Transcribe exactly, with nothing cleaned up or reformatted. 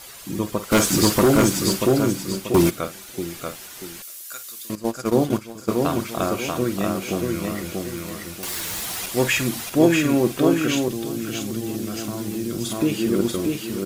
до подкаста, до подкаста, до подкаста, ой, никак, никак. Как тут назывался Рома, Рома, а что я не помню, я не помню уже. В общем, помню только что на самом деле успехи, успехи.